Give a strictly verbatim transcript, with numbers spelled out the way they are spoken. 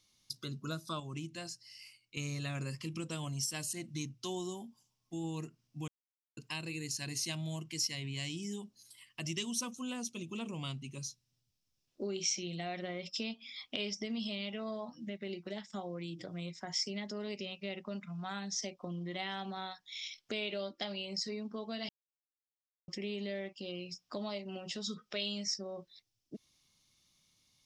películas favoritas. Eh, la verdad es que el protagonista hace de todo por volver a regresar ese amor que se había ido. ¿A ti te gustan full las películas románticas? Uy, sí, la verdad es que es de mi género de películas favorito. Me fascina todo lo que tiene que ver con romance, con drama, pero también soy un poco de la thriller, que es como de mucho suspenso.